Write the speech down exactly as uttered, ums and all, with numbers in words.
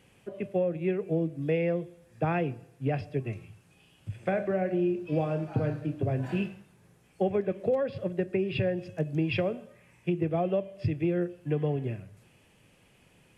forty-four-year-old male died yesterday, February first, twenty twenty. Over the course of the patient's admission, he developed severe pneumonia.